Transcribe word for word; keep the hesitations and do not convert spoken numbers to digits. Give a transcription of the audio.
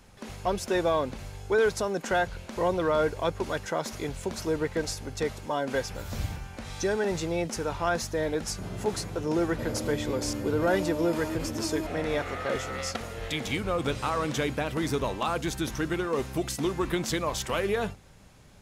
I'm Steve Owen. Whether it's on the track or on the road, I put my trust in Fuchs lubricants to protect my investment. German engineered to the highest standards, Fuchs are the lubricant specialists with a range of lubricants to suit many applications. Did you know that R and J Batteries are the largest distributor of Fuchs lubricants in Australia?